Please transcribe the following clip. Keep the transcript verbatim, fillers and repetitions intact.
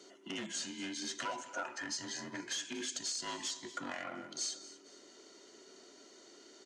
Lucy uses golf practice as an excuse to search the grounds.